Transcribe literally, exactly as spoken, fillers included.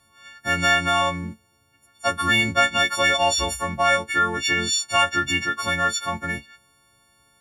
And then, um, a green bentonite clay also from BioPure, which is Doctor Dietrich Klinghart's company.